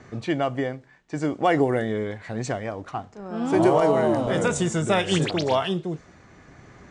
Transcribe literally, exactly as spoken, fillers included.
你去那边，就是外国人也很想要看，所以就外国人。哎，这其实在印度啊，印度。